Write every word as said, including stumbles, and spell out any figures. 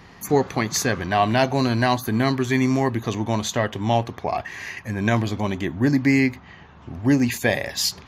four point seven. Now, I'm not going to announce the numbers anymore because we're going to start to multiply, and the numbers are going to get really big really fast.